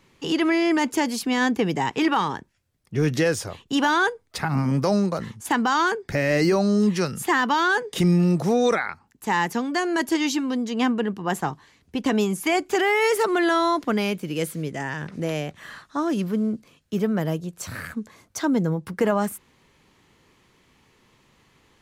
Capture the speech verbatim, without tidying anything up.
이름을 맞춰주시면 됩니다. 일 번 유재석, 이 번 장동건, 삼 번 배용준, 사 번 김구라. 자, 정답 맞춰주신 분 중에 한 분을 뽑아서 비타민 세트를 선물로 보내드리겠습니다. 네, 어, 이분 이름 말하기 참 처음에 너무 부끄러웠어요.